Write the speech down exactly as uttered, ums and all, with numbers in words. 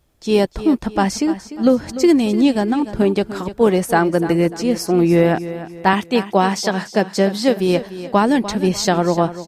Jie Tong Tabashik Lu Chigni Niga Nang Tunja Kakpuri Samgandiga Jie Song Yue, Darti Gua Shag Gab Jabjivi, Gualun Chavi Shagro,